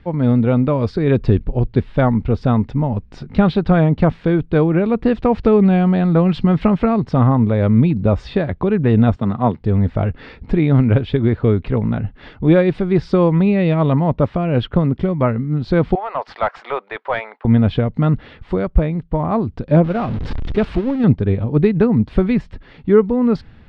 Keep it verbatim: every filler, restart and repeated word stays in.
på mig under en dag så är det typ åttiofem procent mat. Kanske tar jag en kaffe ute och relativt ofta unnar jag mig en lunch, men framförallt så handlar jag middagskäk och det blir nästan alltid ungefär trehundratjugosju kronor. Och jag är förvisso med i alla mataffärers kundklubbar så jag får något slags luddig poäng på mina köp, men får jag poäng på allt, överallt? Jag får ju inte det och det är dumt, för visst, Eurobonus